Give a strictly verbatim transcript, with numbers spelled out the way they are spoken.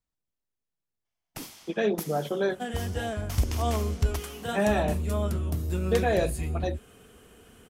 এটাই বন্ধু আসলে। হ্যাঁ, সেটাই আর কি। মানে